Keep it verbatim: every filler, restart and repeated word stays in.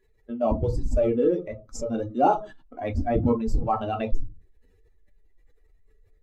ഇതിന്റെ opposite side X എന്ന് എടുക്കുക. ഹൈപ്പോട്ടനീസ് വൺ ആണ്.